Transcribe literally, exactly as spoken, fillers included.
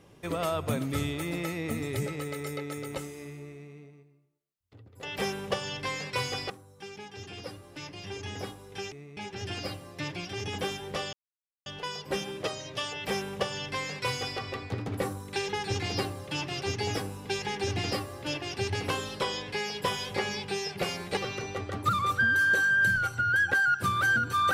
बने।